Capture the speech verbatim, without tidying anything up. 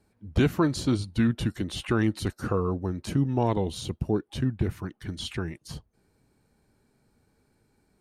Differences due to constraints occur when two models support two different constraints.